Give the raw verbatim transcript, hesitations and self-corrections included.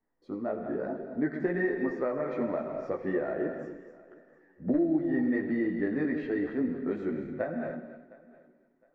Şunlar diye. Nükteli mısralar şunlar. Safiye'ye ait. Bu yeni nebi gelir şeyhin özünden,